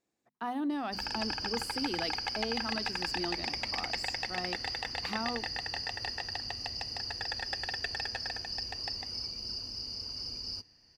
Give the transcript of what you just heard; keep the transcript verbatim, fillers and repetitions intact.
I don't know, I I'm we'll see, like, A, how much is this meal gonna cost, right? How